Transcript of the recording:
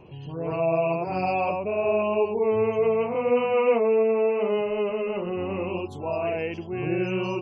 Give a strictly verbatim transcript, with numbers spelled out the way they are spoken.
From out the world's wide will